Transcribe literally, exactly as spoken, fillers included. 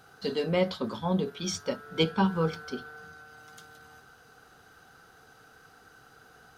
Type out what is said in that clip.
de mettre grande piste départ volté.